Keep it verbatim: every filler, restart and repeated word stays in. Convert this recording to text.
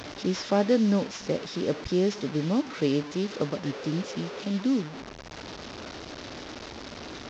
His father notes that he appears to be more creative about the things he can do.